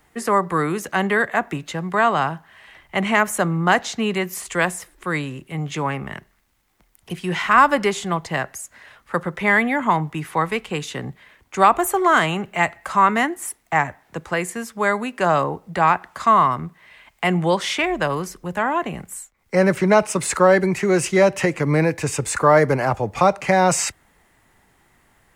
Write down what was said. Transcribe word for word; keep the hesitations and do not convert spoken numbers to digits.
or brews under a beach umbrella and have some much-needed stress-free enjoyment. If you have additional tips for preparing your home before vacation, drop us a line at comments at the places where we go dot com and we'll share those with our audience. And if you're not subscribing to us yet, take a minute to subscribe in Apple Podcasts,